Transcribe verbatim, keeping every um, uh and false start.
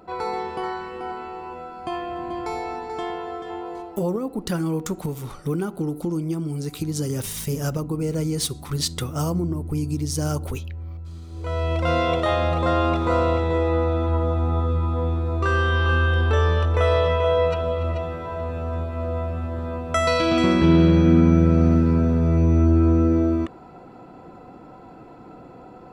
Olwokutaano olutukuvu lunaku lukulu nnyo mu nzikiriza yaffe abagoberera Yesu Kristo awamu n'okuyigiriza kwe.